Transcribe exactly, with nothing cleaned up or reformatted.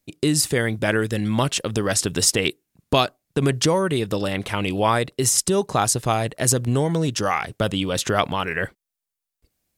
is faring better than much of the rest of the state, but the majority of the land county-wide is still classified as abnormally dry by the U S Drought Monitor.